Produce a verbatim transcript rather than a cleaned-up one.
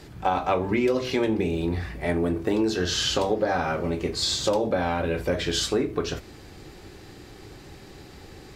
uh, a real human being, and when things are so bad, when it gets so bad, it affects your sleep, which